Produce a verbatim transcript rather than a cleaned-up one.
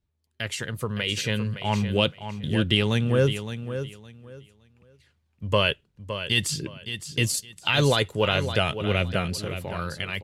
extra information, extra information on what on you're dealing you're with. Dealing with. But but it's but it's it's, it's I like what I I've like done what, what I've like done so far, so and I